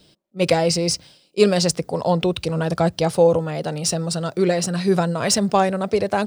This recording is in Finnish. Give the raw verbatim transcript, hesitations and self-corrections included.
mikä ei siis ilmeisesti, kun on tutkinut näitä kaikkia foorumeita, niin semmoisena yleisenä hyvän naisen painona pidetään